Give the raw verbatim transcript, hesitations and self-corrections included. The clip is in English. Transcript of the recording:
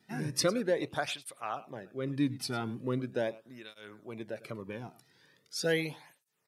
Yeah, tell me about your passion for art, mate. When did um, when did that you know when did that come about? So